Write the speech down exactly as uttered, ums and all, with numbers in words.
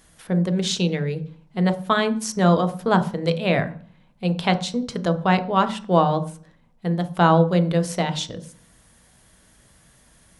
from the machinery and a fine snow of fluff in the air, and catching to the whitewashed walls and the foul window sashes.